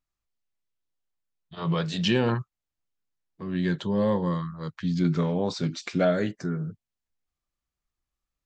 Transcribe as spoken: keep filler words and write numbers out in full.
Ah bah D J, hein, obligatoire, euh, piste de danse, petite light. euh.